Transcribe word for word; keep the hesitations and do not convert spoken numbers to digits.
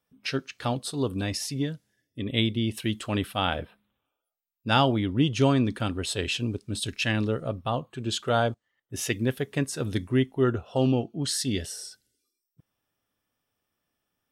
Church Council of Nicaea in A D three twenty-five. Now we rejoin the conversation with Mister Chandler about to describe the significance of the Greek word homoousios.